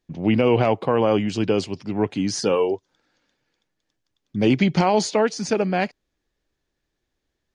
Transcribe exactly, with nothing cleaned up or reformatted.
we know how Carlisle usually does with the rookies, so maybe Powell starts instead of Mack.